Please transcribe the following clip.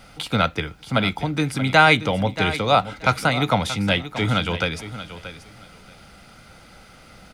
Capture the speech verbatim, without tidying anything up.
大きくなってる、つまりコンテンツ見たいと思ってる人がたくさんいるかもしれないというふうな状態です。